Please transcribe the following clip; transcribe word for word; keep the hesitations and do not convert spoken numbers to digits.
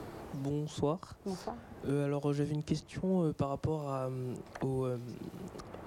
Bonsoir. Bonsoir. Euh, alors j'avais une question euh, par rapport à, euh, au, euh,